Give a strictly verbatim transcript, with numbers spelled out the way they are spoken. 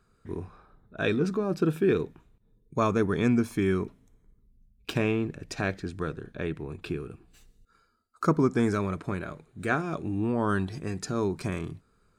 Hey, let's go out to the field. While they were in the field, Cain attacked his brother Abel and killed him. A couple of things I want to point out. God warned and told Cain